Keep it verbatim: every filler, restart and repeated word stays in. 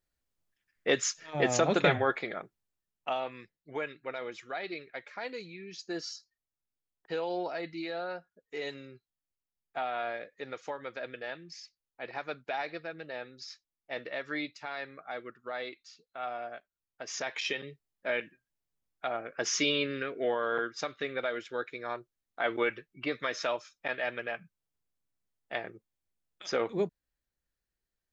It's it's Uh, something I'm okay. working on. Um, when when I was writing, I kind of used this pill idea in uh, in the form of M and M's. I'd have a bag of M and M's, and every time I would write uh, a section, a, uh, a scene, or something that I was working on, I would give myself an M and M. And M. And so Well,